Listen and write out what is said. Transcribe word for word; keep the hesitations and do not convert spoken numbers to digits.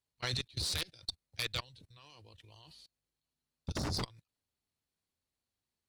Why did you say that? I don't know about love. This is on